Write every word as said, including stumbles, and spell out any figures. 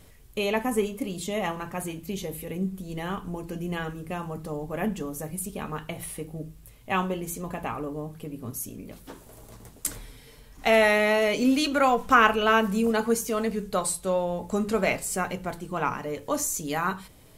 E la casa editrice è una casa editrice fiorentina molto dinamica, molto coraggiosa, che si chiama F Q e ha un bellissimo catalogo che vi consiglio. Eh, il libro parla di una questione piuttosto controversa e particolare, ossia